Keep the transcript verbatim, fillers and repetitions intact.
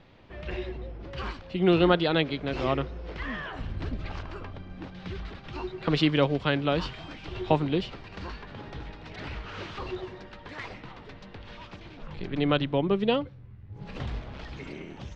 Ich ignoriere mal die anderen Gegner gerade. Kann mich eh wieder hochheilen gleich. Hoffentlich. Okay, wir nehmen mal die Bombe wieder.